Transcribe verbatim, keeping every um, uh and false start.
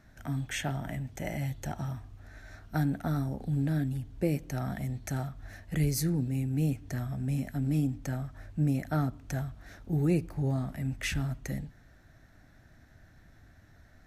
Anksha emte eta an a unani peta enta resume meta me amenta me apta uequa emkshaten.